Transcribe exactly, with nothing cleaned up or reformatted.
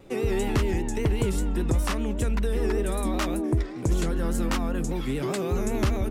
तेरे इश्क दा सानू चंदेरा नशा जा सवार हो गया।